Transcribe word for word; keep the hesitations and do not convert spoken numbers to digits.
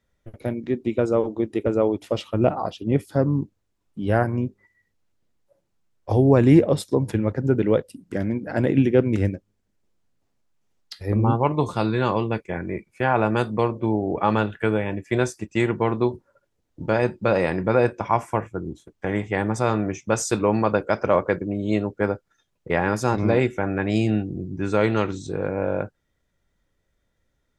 كان جدي كذا وجدي كذا ويتفشخر، لا عشان يفهم يعني هو ليه اصلا في المكان ده دلوقتي، يعني انا ايه اللي جابني هنا. ما فاهمني؟ برضو خليني اقول لك، يعني في علامات برضو امل كده، يعني في ناس كتير برضو بقت بقى يعني بدأت تحفر في ال- في التاريخ، يعني مثلا مش بس اللي هم دكاترة وأكاديميين وكده، يعني مثلا مم. هتلاقي فنانين، ديزاينرز،